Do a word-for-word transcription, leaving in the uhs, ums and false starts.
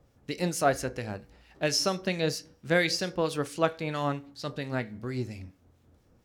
the insights that they had, as something as very simple as reflecting on something like breathing.